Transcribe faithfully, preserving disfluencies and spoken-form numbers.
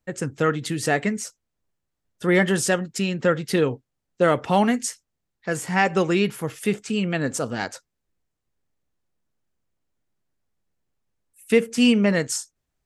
minutes and thirty-two seconds. three seventeen thirty-two. Their opponent has had the lead for fifteen minutes of that. fifteen minutes